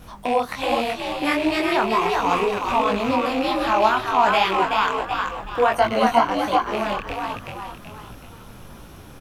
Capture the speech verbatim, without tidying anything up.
โอเคงั้นงั้นเดี๋ยวหมอขอดูคอนิดนึงได้ไหมคะว่าคอแดงหรือเปล่ากลัวจะมีคออักเสบด้วย